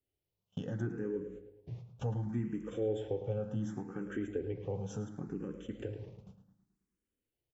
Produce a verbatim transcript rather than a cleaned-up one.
He added there would probably be calls for penalties for countries that make promises but do not keep them.